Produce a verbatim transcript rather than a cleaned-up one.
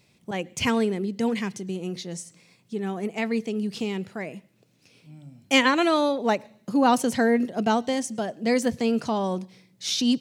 like telling them you don't have to be anxious, you know, in everything you can pray. Mm. And I don't know, like, who else has heard about this, but there's a thing called sheep